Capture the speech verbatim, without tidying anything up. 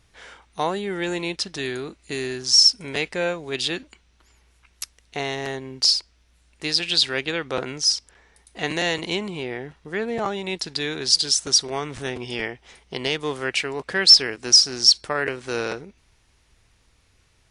All you really need to do is make a widget, and these are just regular buttons, and then in here really all you need to do is just this one thing here, enable virtual cursor. This is part of the